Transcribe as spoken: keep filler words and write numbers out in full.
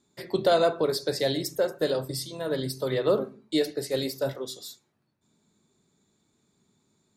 Ejecutada por especialistas de la Oficina del Historiador y especialistas rusos.